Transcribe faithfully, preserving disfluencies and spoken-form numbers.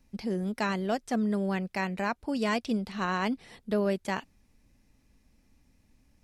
ถึงการลดจำนวนการรับผู้ย้ายถิ่นฐานโดยจะ